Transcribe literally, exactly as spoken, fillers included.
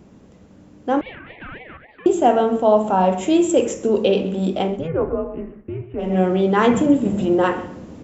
Number three seven four five three six two eight B and date of birth is fifth January nineteen fifty nine.